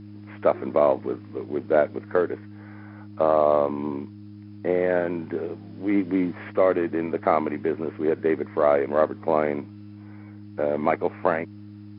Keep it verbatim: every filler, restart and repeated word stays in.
stuff involved with with that with Curtis. Um, and uh, we we started in the comedy business. We had David Fry and Robert Klein, uh, Michael Frank.